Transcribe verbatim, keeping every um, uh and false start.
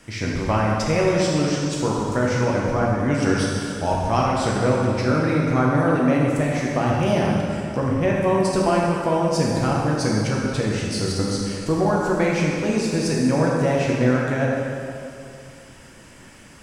We should provide tailored solutions for professional and primary users. All products are developed in Germany and primarily manufactured by hand, from headphones to microphones and conference and interpretation systems. For more information, please visit north america